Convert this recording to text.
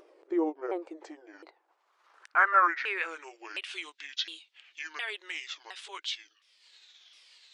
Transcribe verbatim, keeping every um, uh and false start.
The old man continued. I married you, Eleanor Wade, for your beauty. You married me for my fortune.